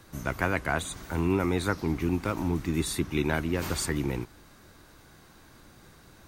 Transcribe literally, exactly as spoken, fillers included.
de cada cas en una mesa conjunta multidisciplinària de seguiment.